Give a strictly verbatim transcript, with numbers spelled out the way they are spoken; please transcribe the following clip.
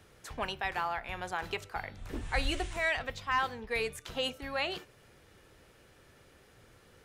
twenty-five dollar Amazon gift card. Are you the parent of a child in grades K through eight?